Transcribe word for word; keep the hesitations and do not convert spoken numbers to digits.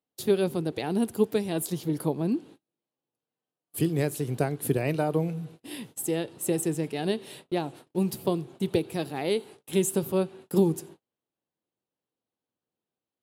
Geschäftsführer von der Bernhard-Gruppe, herzlich willkommen. Vielen herzlichen Dank für die Einladung. Sehr, sehr, sehr, sehr gerne. Ja, und von die Bäckerei Christopher Gruth.